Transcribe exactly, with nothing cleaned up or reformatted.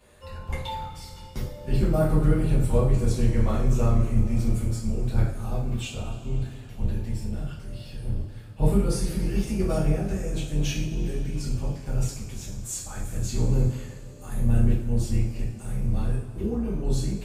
Ich bin Marco König und freue mich, dass wir gemeinsam in diesem Pfingstmontagabend starten und in diese Nacht. Ich äh, hoffe, du hast dich für die richtige Variante entschieden, denn diesen Podcast gibt es in zwei Versionen. Einmal mit Musik, einmal ohne Musik.